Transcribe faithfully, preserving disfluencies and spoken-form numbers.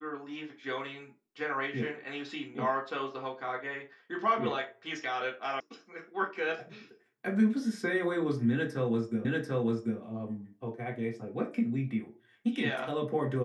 your Leaf Jonin Yeah. generation and you see Yeah. Naruto as the Hokage, you'd probably be Yeah. like, he's got it. I don't, we're good. I mean, it was the same way it was Minato was the Minato was the um Hokage. It's like, what can we do? He can Yeah. teleport to